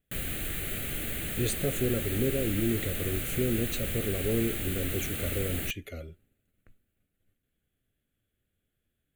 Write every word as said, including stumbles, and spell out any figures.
Esta fue la primera y única producción hecha por Lavoe durante su carrera musical.